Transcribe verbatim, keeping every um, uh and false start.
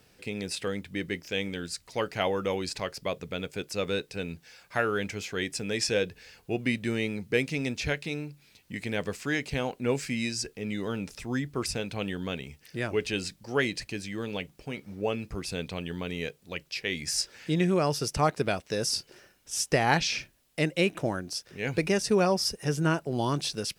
is starting to be a big thing. There's Clark Howard always talks about the benefits of it and higher interest rates. And they said, we'll be doing banking and checking. You can have a free account, no fees, and you earn three percent on your money, yeah. which is great because you earn like zero point one percent on your money at like Chase. You know who else has talked about this? Stash and Acorns. Yeah. But guess who else has not launched this